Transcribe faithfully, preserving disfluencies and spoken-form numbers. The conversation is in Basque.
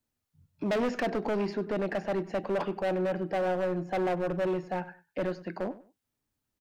Bai eskatuko dizute nekazaritza ekologikoan oinarrituta dagoen salda bordelesa erosteko?